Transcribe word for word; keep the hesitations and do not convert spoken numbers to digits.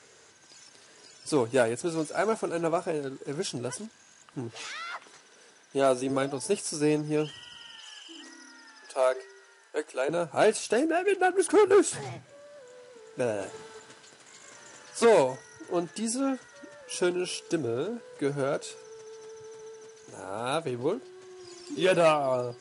So, ja, jetzt müssen wir uns einmal von einer Wache er erwischen lassen. Hm. Ja, sie meint uns nicht zu sehen hier. Guten Tag. Herr Kleiner. Halt, stehen bleiben im Namen des Königs! Bäh. So, und diese schöne Stimme gehört... Na, wem wohl? Ihr da!